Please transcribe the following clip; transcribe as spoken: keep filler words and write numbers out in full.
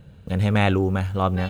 งั้นให้แม่รู้ไหมรอบเนี้ย